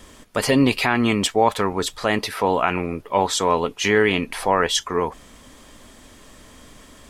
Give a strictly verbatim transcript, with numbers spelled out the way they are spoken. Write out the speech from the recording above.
Within the canyons water was plentiful and also a luxuriant forest growth.